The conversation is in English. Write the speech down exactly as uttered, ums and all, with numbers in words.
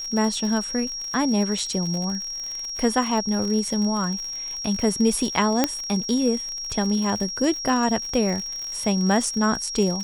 Master Humphrey, I never steal more, 'cause I have no reason why, and 'cause Missy Alice and Edith tell me how the good God up there say must not steal.